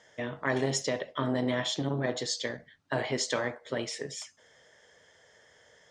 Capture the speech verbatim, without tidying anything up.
are listed on the National Register of Historic Places.